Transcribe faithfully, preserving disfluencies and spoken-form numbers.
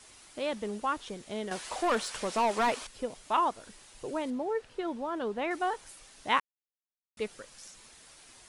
They had been watching, and of course 'twas all right to kill a father, but when Mord killed one o' their bucks, that made a difference.